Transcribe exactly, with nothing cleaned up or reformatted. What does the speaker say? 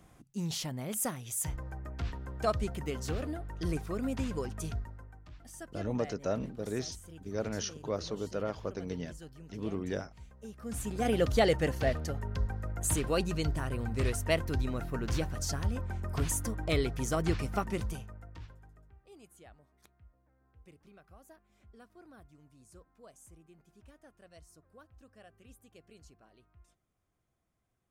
in Chanel Zeiss. Topic del giorno: le forme dei volti. Larun batetan, berriz, bigarren eskuko azoketara joaten ginen, liburu bila. E consigliare l'occhiale perfetto. Se vuoi diventare un vero esperto di morfologia facciale, questo è l'episodio che fa per te. Iniziamo. Per prima cosa, la forma di un viso può essere identificata attraverso quattro caratteristiche principali.